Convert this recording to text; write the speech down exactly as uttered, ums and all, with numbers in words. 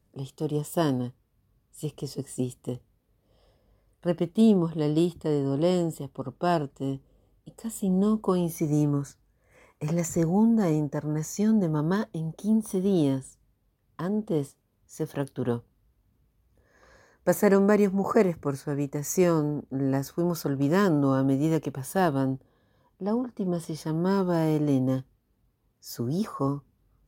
la historia sana, si es que eso existe. Repetimos la lista de dolencias por parte y casi no coincidimos. Es la segunda internación de mamá en quince días. Antes se fracturó. Pasaron varias mujeres por su habitación, las fuimos olvidando a medida que pasaban. La última se llamaba Elena. Su hijo